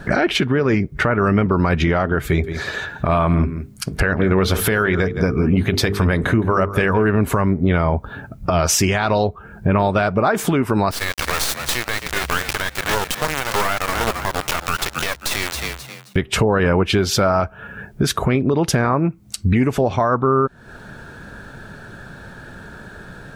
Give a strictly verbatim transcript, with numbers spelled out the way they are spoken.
I should really try to remember my geography. Um, apparently there was a ferry that, that you can take from Vancouver up there, or even from, you know, uh, Seattle and all that. But I flew from Los Angeles to Vancouver and connected a little twenty minute ride on a little puddle jumper to get to Victoria, which is uh, this quaint little town, beautiful harbor.